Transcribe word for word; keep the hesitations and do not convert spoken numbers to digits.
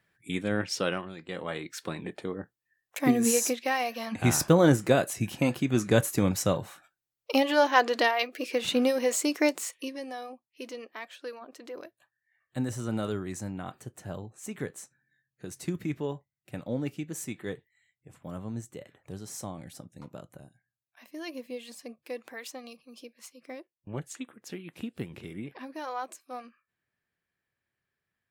either, so I don't really get why he explained it to her. Trying he's, to be a good guy again. He's ah. spilling his guts. He can't keep his guts to himself. Angela had to die because she knew his secrets, even though he didn't actually want to do it. And this is another reason not to tell secrets. Because two people can only keep a secret if one of them is dead. There's a song or something about that. I feel like if you're just a good person, you can keep a secret. What secrets are you keeping, Katie? I've got lots of them.